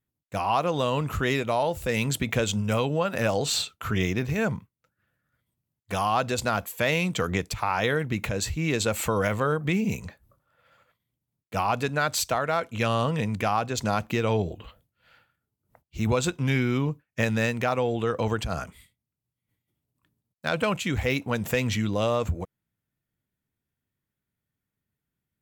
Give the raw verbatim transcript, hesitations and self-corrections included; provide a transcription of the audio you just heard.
God alone created all things because no one else created him. God does not faint or get tired because he is a forever being. God did not start out young, and God does not get old. He wasn't new and then got older over time. Now, don't you hate when things you love